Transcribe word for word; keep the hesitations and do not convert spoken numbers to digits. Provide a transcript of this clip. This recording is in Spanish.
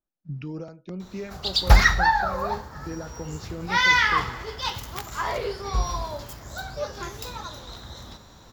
Durante un tiempo fue responsable de la comisión de festejos.